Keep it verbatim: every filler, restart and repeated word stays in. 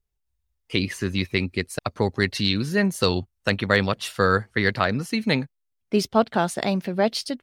cases you think it's appropriate to use in. So thank you very much for, for your time this evening. These podcasts are aimed for registered